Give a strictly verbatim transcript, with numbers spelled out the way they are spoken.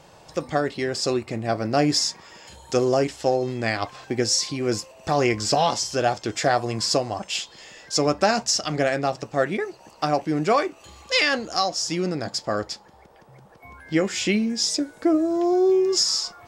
the part here so he can have a nice, delightful nap, because he was probably exhausted after traveling so much. So with that, I'm going to end off the part here. I hope you enjoyed, and I'll see you in the next part. Yoshi Circles!